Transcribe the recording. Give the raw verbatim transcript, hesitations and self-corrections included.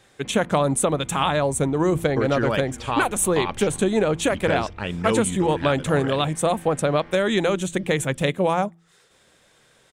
to check on some of the tiles and the roofing or and other like things. Not to sleep, option. just to, you know, check because it out. I, know I just you, you won't mind turning already. the lights off once I'm up there, you know, just in case I take a while.